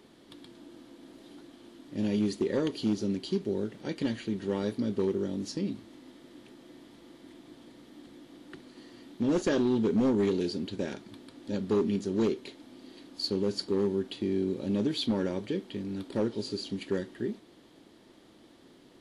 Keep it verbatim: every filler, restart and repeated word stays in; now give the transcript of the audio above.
and I use the arrow keys on the keyboard, I can actually drive my boat around the scene. Now let's add a little bit more realism to that. That boat needs a wake. So let's go over to another smart object in the particle systems directory.